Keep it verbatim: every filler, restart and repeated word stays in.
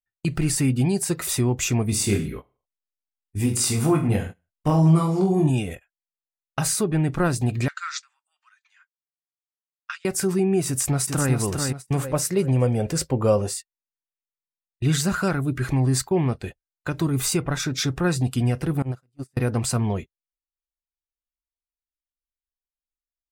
и присоединиться к всеобщему веселью. Ведь сегодня полнолуние. Особенный праздник для каждого оборотня. А я целый месяц настраивалась, но в последний момент испугалась. Лишь Захара выпихнула из комнаты, в которой все прошедшие праздники неотрывно находился рядом со мной.